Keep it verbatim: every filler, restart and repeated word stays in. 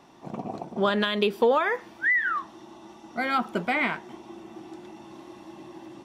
one ninety-four? Right off the bat.